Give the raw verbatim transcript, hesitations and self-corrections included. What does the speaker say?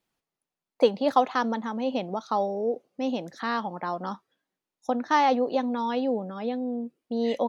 สิ่งที่เขาทำมันทำให้เห็นว่าเขาไม่เห็นค่าของเราเนาะ คนไข้อายุยังน้อยอยู่เนาะ ยังมีโอ